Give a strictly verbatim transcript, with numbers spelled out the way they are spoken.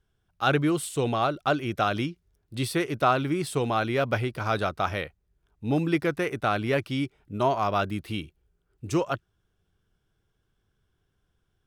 عربی الصومال الإيطالي جسے اطالوی صومالیہ بحی کہا جاتا ہے مملکت ایطالیہ کی نوآبادی تھی جو.